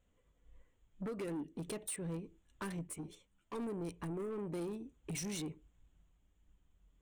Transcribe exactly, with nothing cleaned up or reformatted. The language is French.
Bogle est capturé, arrêté, emmené à Morant Bay et jugé.